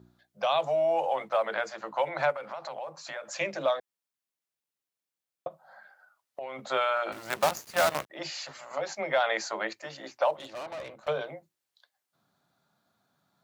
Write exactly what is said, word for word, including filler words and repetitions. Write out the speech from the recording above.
Da wo, und damit herzlich willkommen, Herbert Watteroth jahrzehntelang und äh, Sebastian und ich wissen gar nicht so richtig. Ich glaube, ich war mal in Köln.